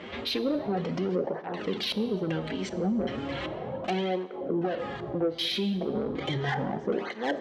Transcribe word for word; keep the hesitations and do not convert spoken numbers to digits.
she wouldn't have had to deal with the fact that she was an obese woman. And what was she doing in the house?